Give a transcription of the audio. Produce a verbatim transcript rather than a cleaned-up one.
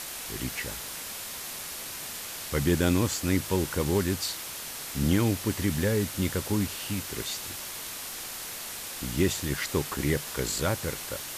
Ричард. Победоносный полководец не употребляет никакой хитрости. Если что крепко заперто,